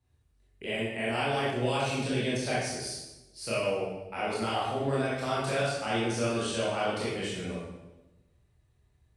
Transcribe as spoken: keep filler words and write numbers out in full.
and and I liked Washington against Texas. So I was not a homer in that contest. I even said on the show I would take Michigan though.